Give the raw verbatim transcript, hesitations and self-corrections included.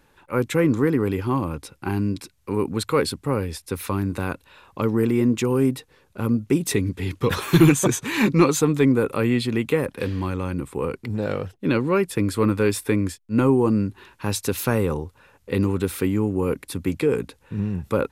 I trained really, really hard and was quite surprised to find that I really enjoyed um, beating people. This is not something that I usually get in my line of work. No. You know, writing's one of those things, no one has to fail in order for your work to be good. Mm. But